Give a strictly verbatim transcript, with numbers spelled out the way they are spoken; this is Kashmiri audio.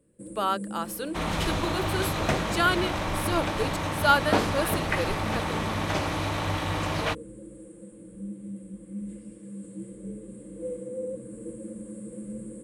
پاک آسُن تہٕ بہٕ گوٚژھُس چانہِ صحبتٕچ سعادت حٲصِل کٔرِتھ ختٕم۔